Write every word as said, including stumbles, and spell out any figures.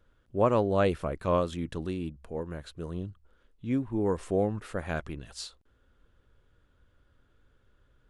What a life I cause you to lead, poor Maximilian, you who are formed for happiness.